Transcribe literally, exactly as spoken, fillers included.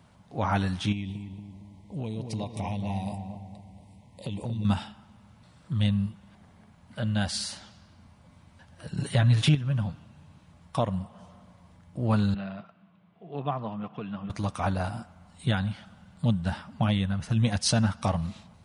وعلى الجيل، ويطلق على الأمة من الناس، يعني الجيل منهم قرن، وبعضهم يقول أنه يطلق على يعني مدة معينة مثل مئة سنة قرن.